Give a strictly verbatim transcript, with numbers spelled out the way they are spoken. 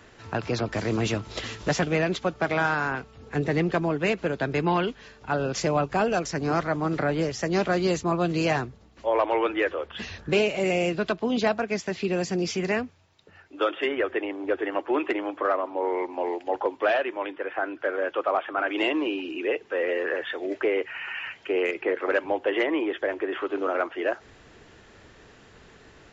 el que és el carrer Major. De Cervera ens pot parlar, entenem que molt bé, però també molt, el seu alcalde, el senyor Ramon Rollés. Senyor Rollés, molt bon dia. Hola, molt bon dia a tots. Bé, eh, tot a punt ja per aquesta Fira de Sant Isidre? Doncs sí, ja ho tenim, ja ho tenim a punt, tenim un programa molt, molt, molt complet i molt interessant per tota la setmana vinent i, i bé, bé, segur que, que, que rebrem molta gent i esperem que disfrutin d'una gran fira.